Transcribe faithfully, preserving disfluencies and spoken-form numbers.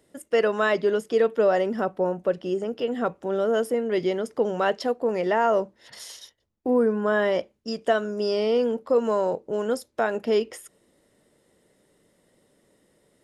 Pero ma, yo los quiero probar en Japón porque dicen que en Japón los hacen rellenos con matcha o con helado. Uy, mae, y también como unos pancakes